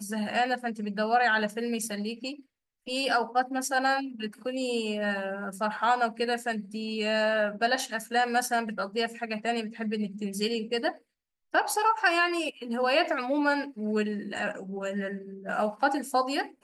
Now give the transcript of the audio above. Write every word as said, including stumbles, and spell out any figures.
زهقانة فانت بتدوري على فيلم يسليكي. في اوقات مثلا بتكوني آه، فرحانة وكده، فانت آه، بلاش افلام مثلا بتقضيها في حاجة تانية، بتحبي انك تنزلي وكده. فبصراحة يعني الهوايات عموما وال... والأوقات الفاضية